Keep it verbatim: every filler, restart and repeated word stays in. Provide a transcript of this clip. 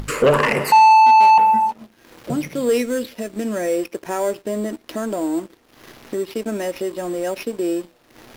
Right. Once the levers have been raised, the power's been turned on, you receive a message on the L C D